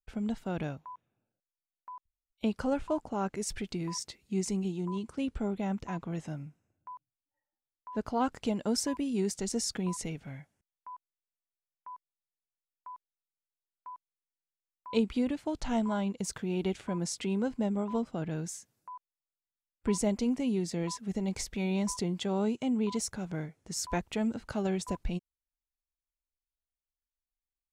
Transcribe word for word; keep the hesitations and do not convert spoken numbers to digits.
from the photo. A colorful clock is produced using a uniquely programmed algorithm. The clock can also be used as a screensaver. A beautiful timeline is created from a stream of memorable photos, presenting the users with an experience to enjoy and rediscover the spectrum of colors that paint